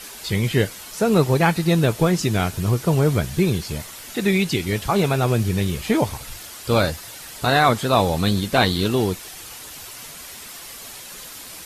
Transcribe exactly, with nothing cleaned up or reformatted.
形势，三个国家之间的关系呢可能会更为稳定一些，这对于解决朝鲜半岛问题呢也是有好处。对，大家要知道我们一带一路